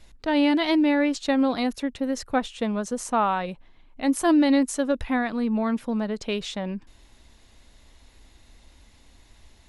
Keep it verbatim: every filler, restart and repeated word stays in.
Diana and Mary's general answer to this question was a sigh, and some minutes of apparently mournful meditation.